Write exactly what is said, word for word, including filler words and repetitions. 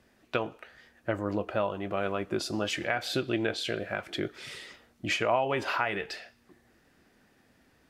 Don't ever lapel anybody like this unless you absolutely necessarily have to. You should always hide it.